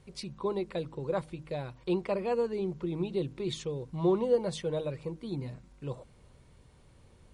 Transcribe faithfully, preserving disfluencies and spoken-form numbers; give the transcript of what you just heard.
Chicone Calcográfica, encargada de imprimir el peso, moneda nacional argentina. Los